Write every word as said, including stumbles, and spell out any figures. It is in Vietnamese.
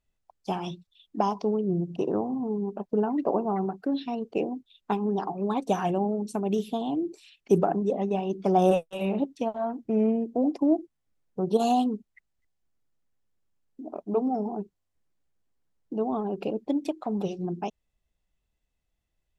Trời, ba tôi thì kiểu ba tôi lớn tuổi rồi mà cứ hay kiểu ăn nhậu quá trời luôn, xong rồi đi khám thì bệnh dạ dày tè lè hết trơn. Ừ, uống thuốc rồi gan. Đúng rồi, đúng rồi, kiểu tính chất công việc mình phải